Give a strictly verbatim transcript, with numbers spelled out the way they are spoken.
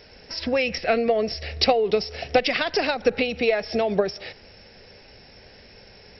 weeks and months told us that you had to have the P P S numbers